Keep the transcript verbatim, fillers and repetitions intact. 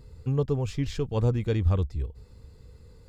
অন্যতম শীর্ষ পদাধিকারী ভারতীয়।